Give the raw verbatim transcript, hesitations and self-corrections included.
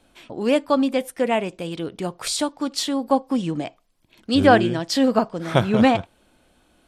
植え込みで作られている緑色中国夢。緑の中国の夢。